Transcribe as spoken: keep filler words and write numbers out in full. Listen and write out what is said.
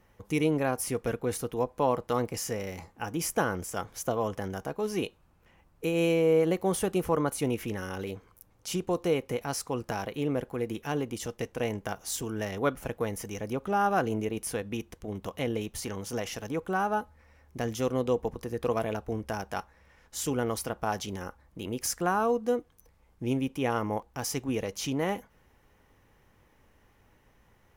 Ti ringrazio per questo tuo apporto, anche se a distanza, stavolta è andata così. E le consuete informazioni finali. Ci potete ascoltare il mercoledì alle diciotto e trenta sulle web frequenze di Radioclava, l'indirizzo è bit.ly slash Radioclava. Dal giorno dopo potete trovare la puntata sulla nostra pagina di Mixcloud. Vi invitiamo a seguire Cinè